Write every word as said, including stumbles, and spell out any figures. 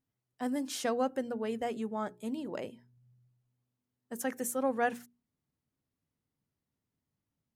and then show up in the way that you want anyway. It's like this little red